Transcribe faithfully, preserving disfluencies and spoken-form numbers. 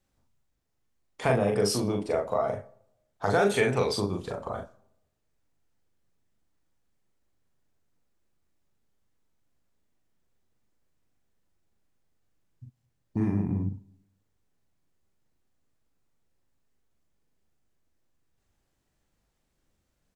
看哪一个速度比较快，好像拳头速度比较快。嗯嗯嗯，